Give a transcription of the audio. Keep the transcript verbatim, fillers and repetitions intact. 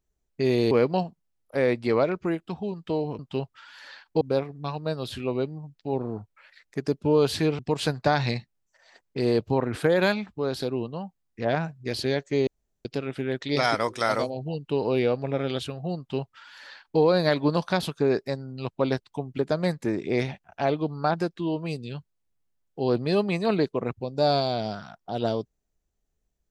Eh, podemos eh, llevar el proyecto juntos, juntos, o ver más o menos si lo vemos por, ¿qué te puedo decir? Porcentaje, eh, por referral puede ser uno, ya, ya sea que te refiere al cliente, Claro, claro. hagamos juntos o llevamos la relación juntos, o en algunos casos que, en los cuales completamente es algo más de tu dominio o de mi dominio le corresponda a la